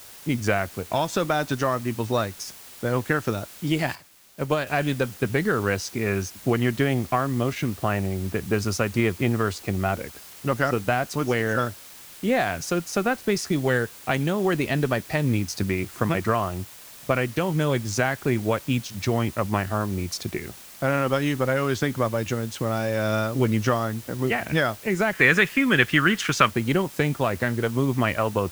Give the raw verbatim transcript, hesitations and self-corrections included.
Exactly. Also bad to draw on people's legs. They don't care for that. Yeah. But I mean, the, the bigger risk is when you're doing arm motion planing, that there's this idea of inverse kinematics. Okay. So that's What's where, sure. yeah. So, so that's basically where I know where the end of my pen needs to be for my drawing, but I don't know exactly what each joint of my arm needs to do. I don't know about you, but I always think about my joints when I, uh, when you're drawing. Yeah, yeah, exactly. As a human, if you reach for something, you don't think like, I'm going to move my elbow